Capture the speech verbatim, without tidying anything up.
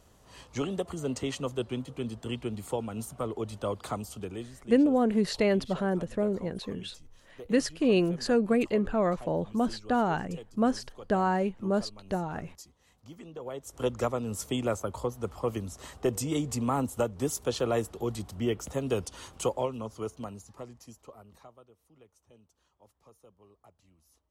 During the presentation of the twenty twenty-three twenty-four municipal audit outcomes to the legislature, then the one who stands behind the throne answers, "This king, so great and powerful, must die, must die, must die." Given the widespread governance failures across the province, the D A demands that this specialized audit be extended to all Northwest municipalities to uncover the full extent of possible abuse.